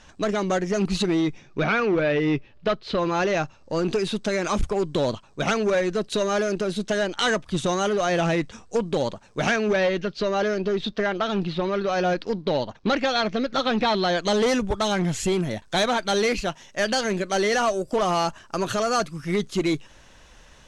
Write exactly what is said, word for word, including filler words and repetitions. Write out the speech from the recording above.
markaan baaritaan ku sameeyay waxaan waayay dad Soomaali ah oo inta isu tageen afka u dooda waxaan waayay dad Soomaali oo inta isu tageen agabkii Soomaalidu ay lahayd u dooda waxaan waayay dad Soomaali oo inta isu tageen dhaqankii Soomaalidu ay lahayd u dooda markaad aragto mid dhaqanka hadlaya dhaliil buu dhaqanka siinaya qaybaha dhaliisha ee dhaqanka dhaliilaha uu ku lahaa ama khaladaadku kaga jiray